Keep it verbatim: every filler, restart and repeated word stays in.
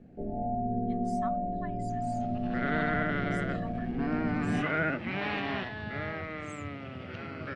In some places, the ground is covered with silver.